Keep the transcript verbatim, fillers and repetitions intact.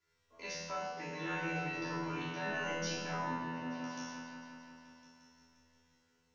Es parte del área metropolitana de Chicago.